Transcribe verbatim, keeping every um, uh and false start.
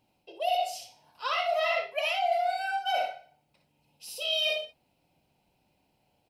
which on her bedroom she